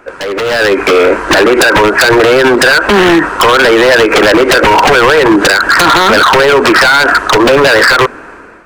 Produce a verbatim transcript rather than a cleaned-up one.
La idea de que la letra con sangre entra, uh-huh. con la idea de que la letra con juego entra. Uh-huh. Y el juego quizás convenga dejarlo